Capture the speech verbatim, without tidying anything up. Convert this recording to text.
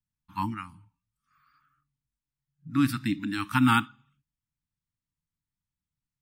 ของเราด้วยสติปัญญาขนาด